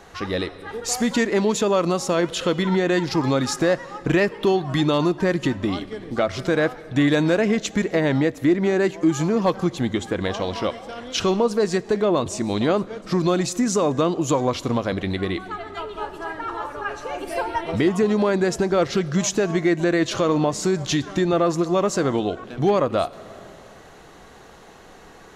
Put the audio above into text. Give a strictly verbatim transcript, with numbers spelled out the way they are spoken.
Gəlib. Spiker emosiyalarına sahib çıxa bilməyərək jurnalistə rədd ol, binanı tərk et deyib. Qarşı tərəf deyilənlərə heç bir əhəmiyyət verməyərək özünü haqlı kimi göstərməyə çalışıb. Çıxılmaz vəziyyətdə qalan Simonyan jurnalisti zaldan uzaqlaşdırmaq əmrini verib. Media nümayəndəsinə qarşı güc tətbiq edilərək çıxarılması ciddi narazılıqlara səbəb olub. Bu arada